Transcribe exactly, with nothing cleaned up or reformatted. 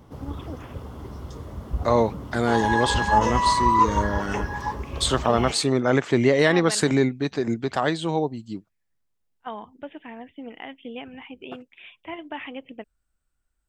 اه انا يعني بصرف على نفسي، آه، بصرف على نفسي من الالف للياء يعني، بس هعمل اللي البيت البيت عايزه هو بيجيبه. اه بصرف على نفسي من الألف للياء من ناحية ايه؟ تعرف بقى حاجات البنات